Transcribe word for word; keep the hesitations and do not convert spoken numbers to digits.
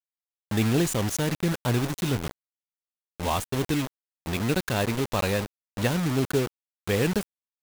നിങ്ങളെ സംസാരിക്കാൻ അനുവദിച്ചില്ലെന്ന്. വാസ്തവത്തിൽ നിങ്ങളുടെ കാര്യങ്ങൾ പറയാൻ ഞാൻ നിങ്ങൾക്ക് വേണ്ട